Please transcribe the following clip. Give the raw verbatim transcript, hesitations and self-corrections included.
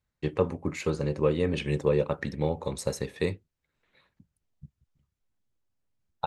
J'ai pas beaucoup de choses à nettoyer, mais je vais nettoyer rapidement, comme ça c'est fait.